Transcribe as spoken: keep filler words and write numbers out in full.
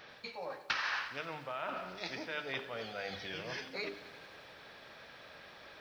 Ganun ba? Is there eight point nine zero?